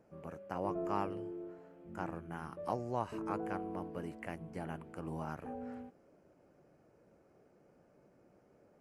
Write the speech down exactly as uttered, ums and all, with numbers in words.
bertawakal, karena Allah akan memberikan jalan keluar